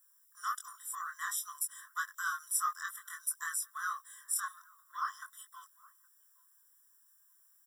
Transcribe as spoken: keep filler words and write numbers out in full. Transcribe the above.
not only foreign nationals, but um, South Africans as well. So why have people